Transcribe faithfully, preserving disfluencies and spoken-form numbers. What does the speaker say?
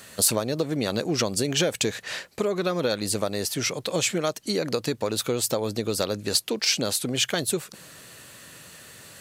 finansowania do wymiany urządzeń grzewczych. Program realizowany jest już od ośmiu lat i jak do tej pory skorzystało z niego zaledwie stu trzynastu mieszkańców.